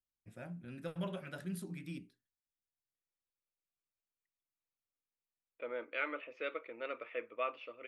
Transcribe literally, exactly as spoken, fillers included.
فاهم؟ لان ده برضه احنا داخلين سوق جديد. تمام، اعمل حسابك ان انا بحب بعد شهرين